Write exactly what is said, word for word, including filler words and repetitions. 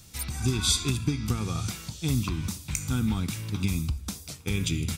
This is Big Brother. Angie. No, Mike again. Angie.